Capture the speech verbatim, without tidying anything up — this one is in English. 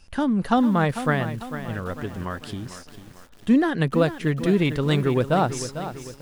Come, come, come my, come friend, my friend, interrupted the Marquise. Do not neglect your duty to linger with us.